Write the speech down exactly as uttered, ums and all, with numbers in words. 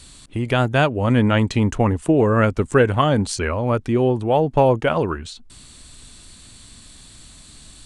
He got that one in nineteen twenty-four at the Fred Hines sale at the old Walpole Galleries.